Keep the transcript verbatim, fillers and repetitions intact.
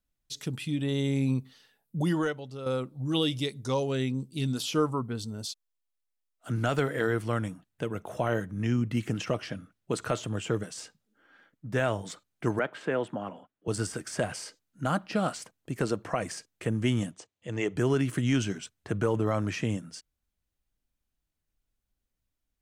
computing. We were able to really get going in the server business. Another area of learning that required new deconstruction was customer service. Dell's direct sales model was a success, not just because of price, convenience, and the ability for users to build their own machines.